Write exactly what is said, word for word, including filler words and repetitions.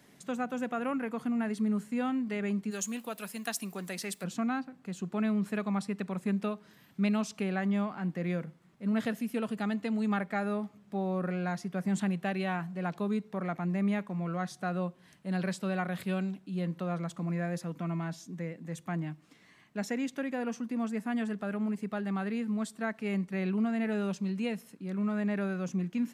Estos datos de padrón recogen una disminución de veintidós mil cuatrocientas cincuenta y seis personas, que supone un cero coma siete por ciento menos que el año anterior. En un ejercicio, lógicamente, muy marcado por la situación sanitaria de la COVID, por la pandemia, como lo ha estado en el resto de la región y en todas las comunidades autónomas de, de España. La serie histórica de los últimos diez años del Padrón Municipal de Madrid muestra que entre el uno de enero de dos mil diez y el uno de enero de dos mil quince